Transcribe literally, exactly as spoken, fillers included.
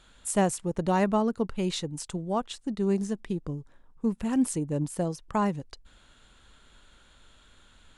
obsessed with a diabolical patience to watch the doings of people who fancy themselves private.